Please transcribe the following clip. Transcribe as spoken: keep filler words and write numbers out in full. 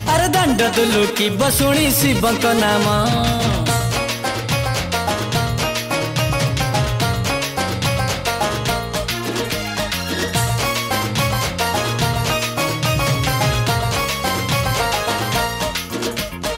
अरे दंड दुलुकी बसुणी शिवक नाम